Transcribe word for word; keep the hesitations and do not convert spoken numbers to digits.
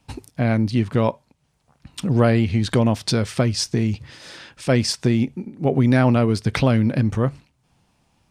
and you've got Rey, who's gone off to face the face the what we now know as the clone Emperor.